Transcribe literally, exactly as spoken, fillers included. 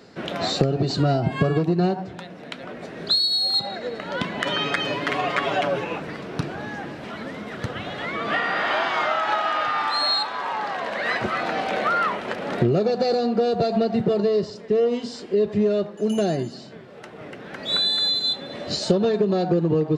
सर्भिसमा प्रगतिनाथ लगातार अंक बागमती प्रदेश तेईस एफिएफ उन्नाइस समय को माग गर्नुभएको